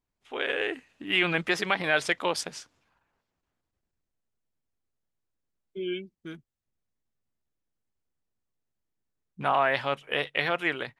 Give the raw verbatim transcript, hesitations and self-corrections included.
Fue, y uno empieza a imaginarse cosas. Sí, sí. No, es, hor- es, es horrible.